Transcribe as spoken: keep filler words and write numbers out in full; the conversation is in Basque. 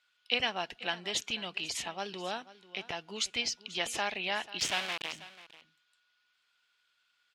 Erabat klandestinoki zabaldua eta guztiz jazarria izan arren.